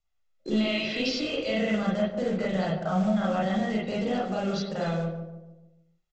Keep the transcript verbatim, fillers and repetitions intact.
L'edifici és rematat pel terrat amb una barana de pedra balustrada.